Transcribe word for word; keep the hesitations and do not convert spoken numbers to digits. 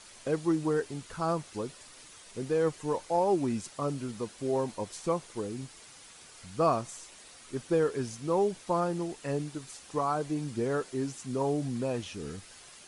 everywhere in conflict, and therefore always under the form of suffering. Thus, if there is no final end of striving, there is no measure